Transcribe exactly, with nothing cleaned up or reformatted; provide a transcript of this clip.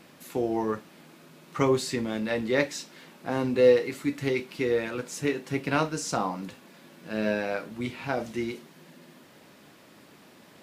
for ProSim and N G X. And uh, if we take, uh, let's say, take another sound, uh, we have the